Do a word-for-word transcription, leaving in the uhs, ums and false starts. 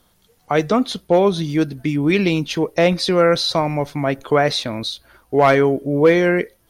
I don't suppose you'd be willing to answer some of my questions while we're